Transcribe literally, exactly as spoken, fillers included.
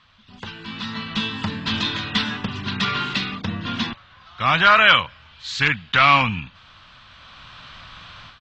कहाँ जा रहे हो? Sit down.